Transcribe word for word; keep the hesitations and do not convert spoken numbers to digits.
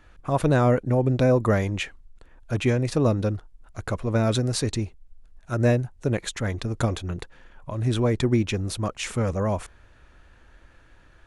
Half an hour at Normandale Grange, a journey to London, a couple of hours in the city, and then the next train to the continent, on his way to regions much further off.